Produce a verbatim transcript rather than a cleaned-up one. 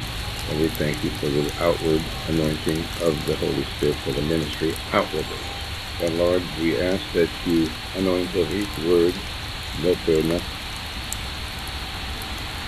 And we thank you for the outward anointing of the Holy Spirit for the ministry outwardly. And Lord, we ask that you anoint every word, that there must